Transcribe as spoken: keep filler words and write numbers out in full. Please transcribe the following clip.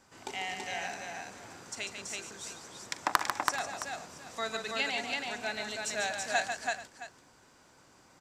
and uh, tape and tapers. So, for the beginning, we're going to need to cut, cut, cut.